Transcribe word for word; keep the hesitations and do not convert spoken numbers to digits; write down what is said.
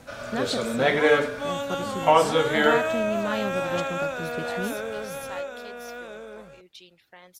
This on the negative, positive here.